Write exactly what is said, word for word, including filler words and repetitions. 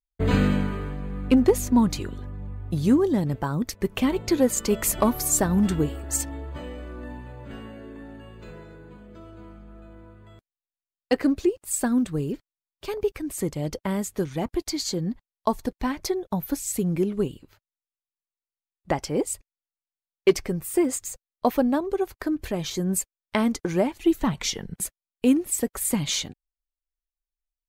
In this module, you will learn about the characteristics of sound waves. A complete sound wave can be considered as the repetition of the pattern of a single wave. That is, it consists of a number of compressions and rarefactions in succession.